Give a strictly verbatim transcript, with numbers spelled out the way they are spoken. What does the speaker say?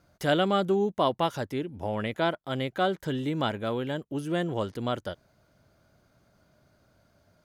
थ्यालमादुवू पावपाखातीर भोंवडेकार अनेकाल थल्ली मार्गावयल्यान उजव्यान व्होल्त मारतात.